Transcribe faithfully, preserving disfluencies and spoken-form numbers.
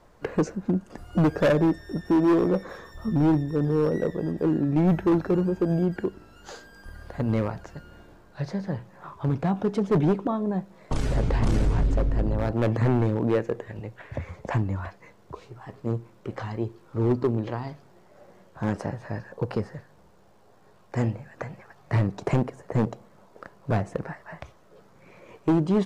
भिखारी नहीं होगा, अमीर बनने वाला बनूंगा, लीड रोल करूंगा सर, लीड रोल। धन्यवाद सर। अच्छा सर, अमिताभ बच्चन से भीख मांगना है सर? धन्यवाद सर, धन्यवाद, मैं धन्य हो गया सर, धन्यवाद धन्यवाद। कोई बात नहीं, भिखारी रोल तो मिल रहा है। हाँ सर सर ओके सर, धन्यवाद धन्यवाद, thank you thank you sir, thank you, bye sir, bye bye. ये जी